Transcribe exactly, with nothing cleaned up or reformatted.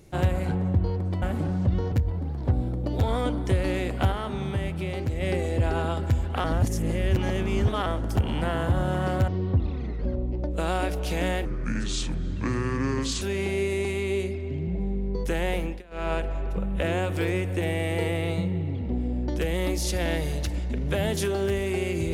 One day I'm making it out. I said maybe I'm tonight. Life can't be so bittersweet. Thank God for everything. Things change eventually.